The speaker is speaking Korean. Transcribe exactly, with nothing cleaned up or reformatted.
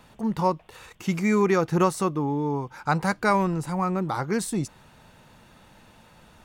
조금 더 귀 기울여 들었어도 안타까운 상황은 막을 수 있.